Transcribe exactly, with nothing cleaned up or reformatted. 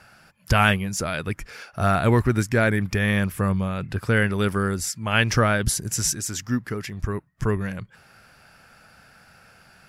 dying inside. Like uh, I work with this guy named Dan from uh, Declare and Deliver. It's Mind Tribes. It's this, it's this group coaching pro- program.